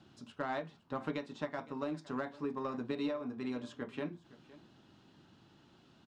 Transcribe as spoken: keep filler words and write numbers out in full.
subscribed. Don't forget to check out the links directly below the video in the video description.